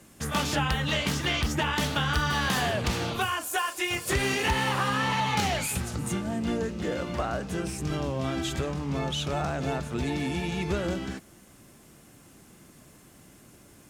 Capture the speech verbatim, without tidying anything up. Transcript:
Wahrscheinlich nicht einmal, was Attitüde heißt. Seine Gewalt ist nur ein stummer Schrei nach Liebe.